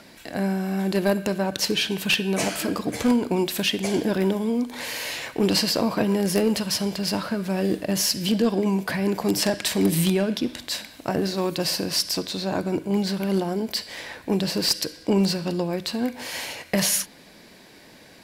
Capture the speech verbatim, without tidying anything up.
äh, der Wettbewerb zwischen verschiedenen Opfergruppen und verschiedenen Erinnerungen. Und das ist auch eine sehr interessante Sache, weil es wiederum kein Konzept von wir gibt. Also das ist sozusagen unser Land und das ist unsere Leute. Es